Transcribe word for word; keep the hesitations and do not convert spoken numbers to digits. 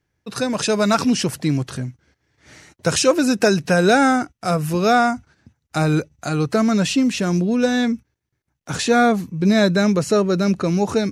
אתכם, עכשיו אנחנו שופטים אתכם. תחשוב איזה טלטלה עברה על, על אותם אנשים שאמרו להם, עכשיו בני אדם, בשר ודם כמוכם,